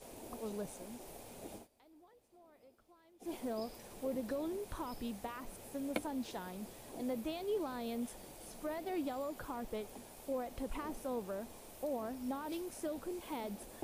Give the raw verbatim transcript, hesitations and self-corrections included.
or listen. And once more it climbs a hill where the golden poppy basks in the sunshine, and the dandelions spread their yellow carpet for it to pass over, or, nodding silken heads,